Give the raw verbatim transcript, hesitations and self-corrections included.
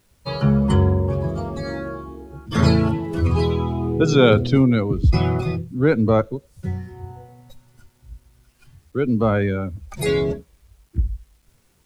This is a tune that was written by written by uh,